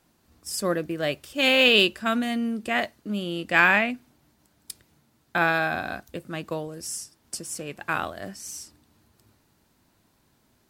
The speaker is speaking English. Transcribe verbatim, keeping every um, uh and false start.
sort of be like, hey, come and get me, guy. Uh, if my goal is to save Alice.